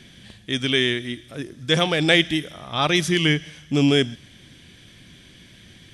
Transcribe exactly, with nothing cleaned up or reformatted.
ഇതിൽ ഇദ്ദേഹം N I T R I സിയിൽ നിന്ന്